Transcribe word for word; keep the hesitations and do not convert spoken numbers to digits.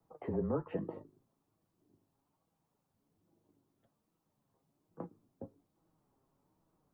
to the merchant.